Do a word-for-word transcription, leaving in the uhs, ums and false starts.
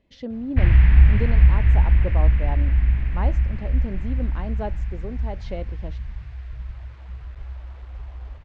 Minen, in denen Erze abgebaut werden, meist unter intensivem Einsatz gesundheitsschädlicher